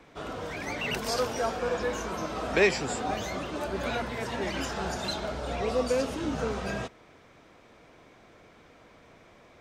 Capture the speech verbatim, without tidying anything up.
Bunların fiyatları beş yüz. beş yüz. Bu kadar fiyat değil. O zaman ben